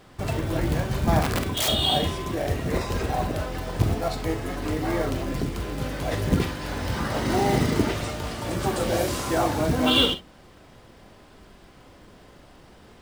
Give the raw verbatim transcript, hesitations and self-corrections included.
क्या